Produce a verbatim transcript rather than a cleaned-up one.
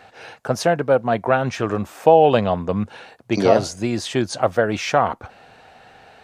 concerned about my grandchildren falling on them because yeah. these chutes are very sharp.